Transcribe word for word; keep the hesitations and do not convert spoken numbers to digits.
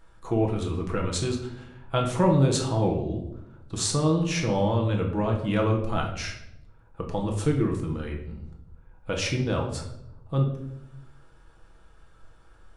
quarters of the premises, and from this hole the sun shone in a bright yellow patch upon the figure of the maiden as she knelt and